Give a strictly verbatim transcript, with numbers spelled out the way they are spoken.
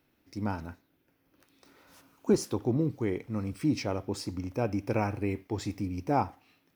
settimana. Questo comunque non inficia la possibilità di trarre positività